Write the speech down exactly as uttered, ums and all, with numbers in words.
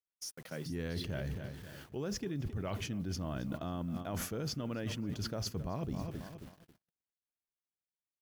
the case. Yeah, okay. Well, let's get into production design. Um, our first nomination we've discussed for Barbie.